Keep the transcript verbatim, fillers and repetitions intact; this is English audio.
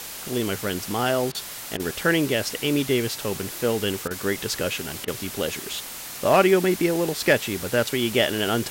my friends Miles, and returning guest Amy Davis Tobin filled in for a great discussion on guilty pleasures. The audio may be a little sketchy, but that's what you get in an untitled